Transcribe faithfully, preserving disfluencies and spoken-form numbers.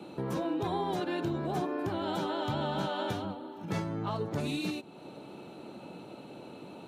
amore do boca, alti